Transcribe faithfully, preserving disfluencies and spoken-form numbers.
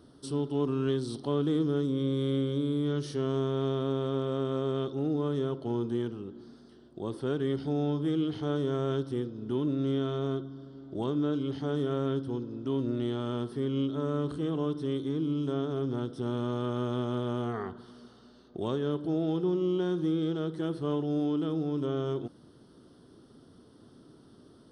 يبسط الرزق لمن يشاء ويقدر وفرحوا بالحياة الدنيا وما الحياة الدنيا في الآخرة إلا متاع ويقول الذين كفروا لولا